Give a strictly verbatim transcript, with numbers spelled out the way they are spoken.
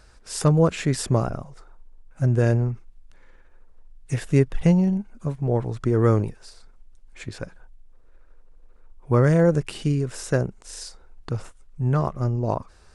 Somewhat she smiled, and then, "If the opinion of mortals be erroneous," she said, "where'er the key of sense doth not unlock,